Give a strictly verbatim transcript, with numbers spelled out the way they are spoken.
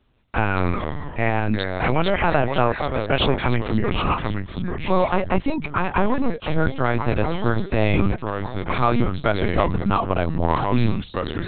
Um, and uh, I wonder how that felt, especially coming from your mom. Well, I, I think I, I wouldn't characterize it as her saying, how you expect it to go, but not what I want.